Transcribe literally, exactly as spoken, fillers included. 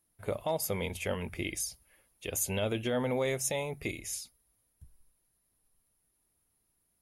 also means German peace. Just another German way of saying peace.